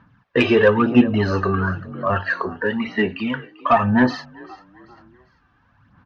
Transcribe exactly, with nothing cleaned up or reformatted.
agraw-agi d-iẓeḍmen ɣer tkebbanit-agi qqaren-as